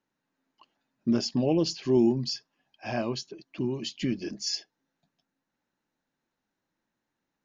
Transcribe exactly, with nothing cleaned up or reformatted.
The smallest rooms housed two students.